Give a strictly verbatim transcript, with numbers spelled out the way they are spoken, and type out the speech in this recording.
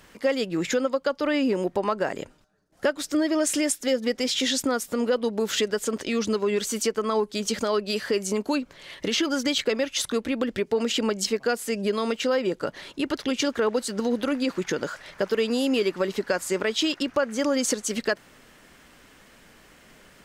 коллеги ученого, которые ему помогали. Как установило следствие, в две тысячи шестнадцатом году бывший доцент Южного университета науки и технологий Хэ Цзинькуй решил извлечь коммерческую прибыль при помощи модификации генома человека и подключил к работе двух других ученых, которые не имели квалификации врачей и подделали сертификат